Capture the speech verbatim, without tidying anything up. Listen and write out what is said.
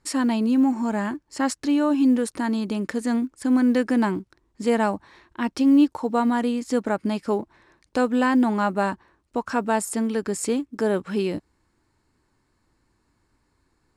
सानायनि महरा शास्त्रीय हिन्दुस्तानी देंखोजों सोमोन्दो गोनां, जेराव आथिंनि खबामारि जोब्राबनायखौ तबला नङाबा पखाबाजजों लोगोसे गोरोबहोयो।